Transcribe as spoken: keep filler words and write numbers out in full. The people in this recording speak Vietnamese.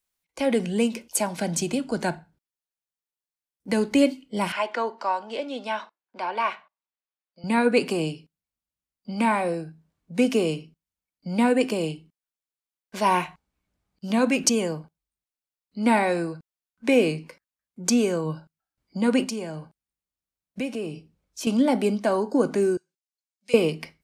theo đường link trong phần chi tiết của tập. Đầu tiên là hai câu có nghĩa như nhau, đó là no biggie, no biggie, no biggie và no big deal, no big deal, no big deal. Biggie chính là biến tấu của từ big